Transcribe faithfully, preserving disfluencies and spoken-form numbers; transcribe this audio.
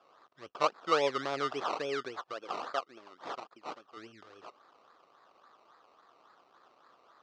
On the top floor, the manager's stables where the sat-nav sat inside the windows.